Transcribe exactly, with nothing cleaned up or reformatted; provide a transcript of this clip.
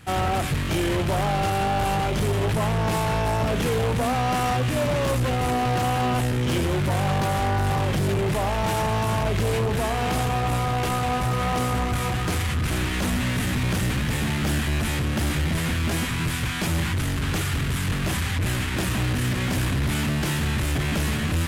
Jeová, Jeová, Jeová, Jeová, Jeová, Jeová, Jeová.